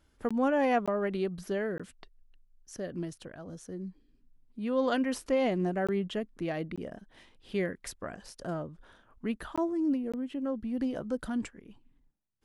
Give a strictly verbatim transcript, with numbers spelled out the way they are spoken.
From what I have already observed, said Mister Ellison, you will understand that I reject the idea here expressed of recalling the original beauty of the country.